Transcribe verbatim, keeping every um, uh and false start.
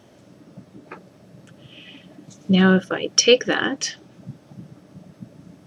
Now if I take that